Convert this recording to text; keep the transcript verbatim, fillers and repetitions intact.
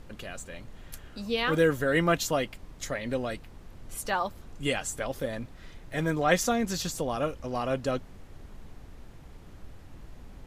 casting. Yeah. Where they're very much like trying to like stealth. Yeah, stealth in. And then Life Science is just a lot of a lot of Doug